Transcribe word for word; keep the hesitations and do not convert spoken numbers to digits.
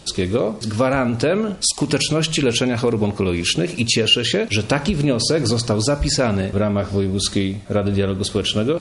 gwarantem skuteczności leczenia chorób onkologicznych i cieszę się, że taki wniosek został zapisany w ramach Wojewódzkiej Rady Dialogu Społecznego.